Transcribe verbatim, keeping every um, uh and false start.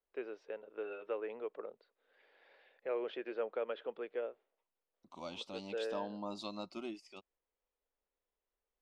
tens a cena de, da língua, pronto. Em alguns sítios é um bocado mais complicado. O que eu acho estranho é que está uma zona turística.